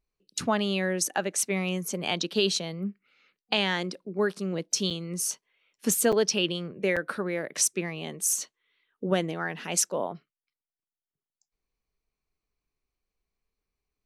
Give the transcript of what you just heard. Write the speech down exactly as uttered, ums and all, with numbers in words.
twenty years of experience in education and working with teens, facilitating their career experience when they were in high school.